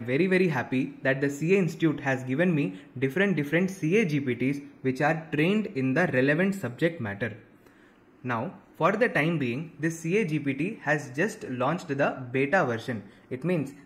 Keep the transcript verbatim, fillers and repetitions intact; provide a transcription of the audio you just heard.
Very very happy that the C A Institute has given me different different C A G P Ts which are trained in the relevant subject matter. Now for the time being, this C A G P T has just launched the beta version. It means